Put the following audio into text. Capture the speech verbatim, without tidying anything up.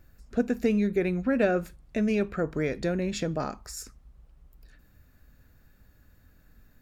Put the thing you're getting rid of in the appropriate donation box.